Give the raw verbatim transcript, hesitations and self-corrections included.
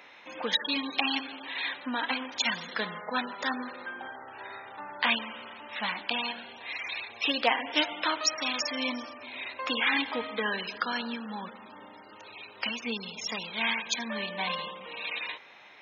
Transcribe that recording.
của riêng em mà anh chẳng cần quan tâm. Anh và em khi đã ghép tóc xe duyên thì hai cuộc đời coi như một. Cái gì xảy ra cho người này